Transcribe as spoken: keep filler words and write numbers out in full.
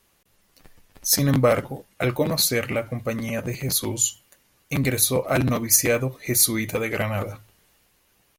Sin embargo, al conocer la Compañía de Jesús, ingresó al noviciado jesuita de Granada.